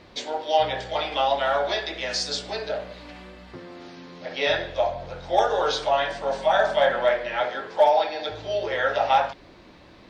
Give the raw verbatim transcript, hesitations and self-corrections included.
We're blowing a twenty mile an hour wind against this window. Again, the, the corridor is fine for a firefighter right now. You're crawling in the cool air, the hot